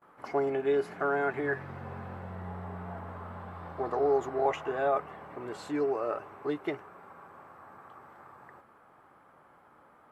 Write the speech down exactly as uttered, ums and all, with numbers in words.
clean it is around here, where the oil's washed it out from the seal uh, leaking.